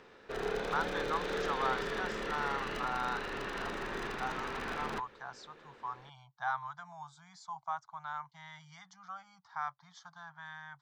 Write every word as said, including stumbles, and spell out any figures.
من بهنام کشاورزی هستم و قرار برم با کسرا طوفانی در مورد موضوعی صحبت کنم که یه جورایی تبدیل شده به